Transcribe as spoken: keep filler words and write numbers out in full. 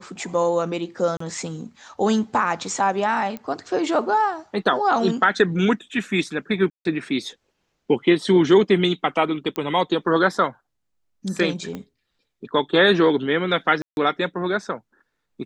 futebol americano, assim. Ou empate, sabe? Ai, quanto que foi o jogo? Ah, então, um a um. Empate é muito difícil, né? Por que que é difícil? Porque se o jogo termina empatado no tempo normal, tem a prorrogação. Entendi. Sempre. E qualquer jogo, mesmo na fase regular, tem a prorrogação.